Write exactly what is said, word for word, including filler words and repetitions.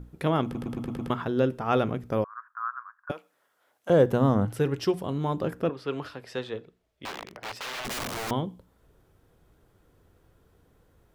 كمان ما حللت عالم اكتر وعرفت عالم اكتر ايه تماما تصير بتشوف انماط اكتر، بصير مخك سجل انماط